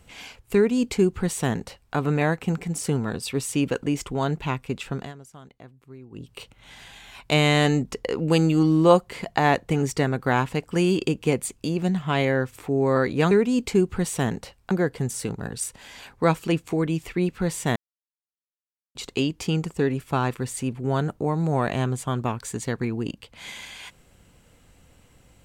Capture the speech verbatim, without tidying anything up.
thirty-two percent of American consumers receive at least one package from Amazon every week. And when you look at things demographically, it gets even higher for young, thirty-two percent younger consumers. Roughly forty-three percent aged eighteen to thirty-five receive one or more Amazon boxes every week.